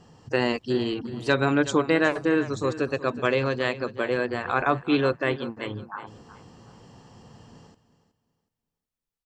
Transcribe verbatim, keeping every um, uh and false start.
तो है कि जब हम लोग छोटे रहते थे तो सोचते थे कब बड़े हो जाए कब बड़े हो जाए, और अब फील होता है कि नहीं।